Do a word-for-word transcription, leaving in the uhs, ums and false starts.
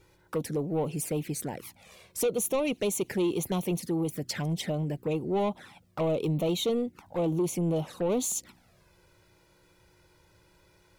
go to the war, he saved his life. So the story basically is nothing to do with the Changcheng, the Great War, or invasion, or losing the horse.